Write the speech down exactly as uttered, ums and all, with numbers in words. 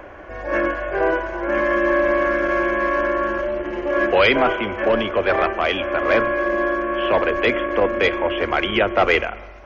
Poema sinfónico de Rafael Ferrer sobre texto de José María Tavera.